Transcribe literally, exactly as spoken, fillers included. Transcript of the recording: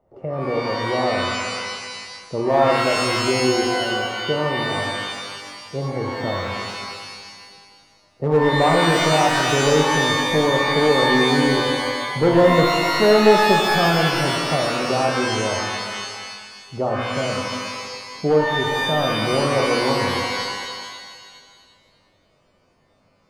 candle of love, the love that he gave and shown us in his Son. And we're reminded of that in Galatians four four, we read, "But when the fullness of time had come," God did what? God sent forth his Son, born of a woman.